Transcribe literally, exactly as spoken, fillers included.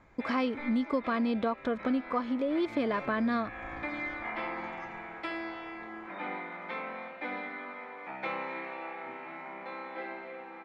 दुखाइ निको पार्ने डाक्टर पनि कहिल्यै फेला पार्न।